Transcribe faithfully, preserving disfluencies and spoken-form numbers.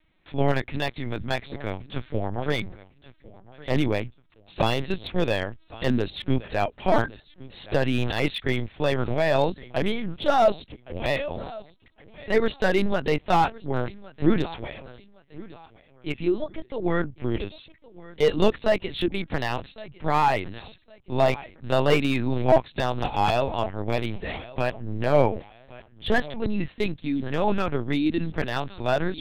Florida connecting with Mexico to form a ring. Anyway, scientists were there in the scooped out part, studying ice cream flavored whales. I mean, just whales. They were studying what they thought were Brutus whales. If you look at the word Brutus, it looks like it should be pronounced brides, like the lady who walks down the aisle on her wedding day. But no. Just when you think you know how to read and pronounce letters